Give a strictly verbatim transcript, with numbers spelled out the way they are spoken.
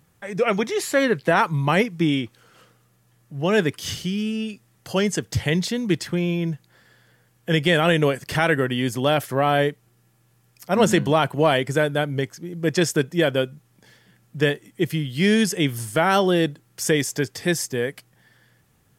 Would you say that that might be one of the key points of tension between, and again, I don't even know what category to use, left, right. I don't want to mm-hmm. say black, white, because that, that makes me, but just the, yeah, the, that if you use a valid, say, statistic